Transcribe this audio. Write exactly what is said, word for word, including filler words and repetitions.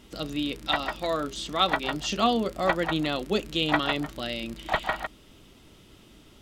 of the uh, horror survival games should all already know what game I am playing.